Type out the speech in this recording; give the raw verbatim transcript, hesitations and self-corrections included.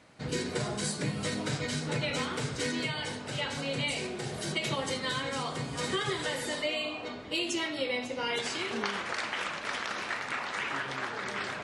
Okay, ma. Tiap tiap ini. Take ordinary. Kan number seven. Agent ni web sebab